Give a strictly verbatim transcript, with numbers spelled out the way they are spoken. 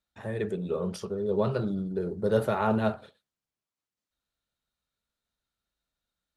باحارب العنصرية وأنا اللي بادافع عنها.